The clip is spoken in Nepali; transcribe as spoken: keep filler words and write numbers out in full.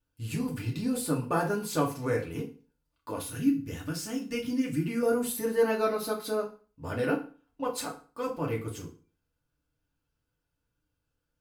यो भिडियो सम्पादन सफ्टवेयरले कसरी व्यावसायिक देखिने भिडियोहरू सिर्जना गर्न सक्छ भनेर म छक्क परेको छु।